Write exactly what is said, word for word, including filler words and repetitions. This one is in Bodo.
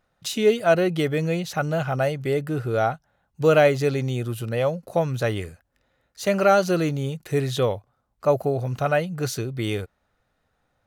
थियै आरो गेबेङै साननो हानाय बे गोहोआ बोराय जोलैनि रुजुनायाव खम जायो सेंग्रा जोलैनि धैर्य गावखौ हमथानाय गोसो बेयो